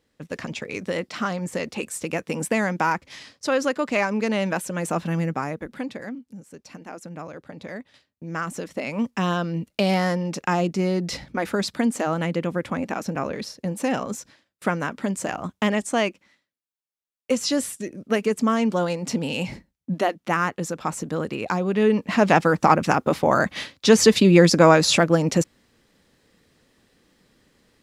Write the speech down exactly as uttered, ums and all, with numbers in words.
of the country, the times that it takes to get things there and back. So I was like, okay, I'm going to invest in myself and I'm going to buy a big printer. It's a ten thousand dollars printer, massive thing. Um, and I did my first print sale and I did over twenty thousand dollars in sales from that print sale. And it's like, it's just like, it's mind blowing to me that that is a possibility. I wouldn't have ever thought of that before. Just a few years ago, I was struggling to